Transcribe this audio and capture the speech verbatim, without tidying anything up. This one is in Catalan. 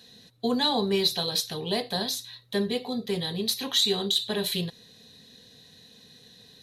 Una o més de les tauletes també contenen instruccions per afinar.